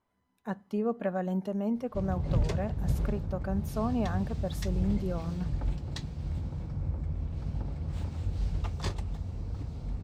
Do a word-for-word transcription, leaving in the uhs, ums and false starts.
Attivo prevalentemente come autore, ha scritto canzoni anche per Céline Dion.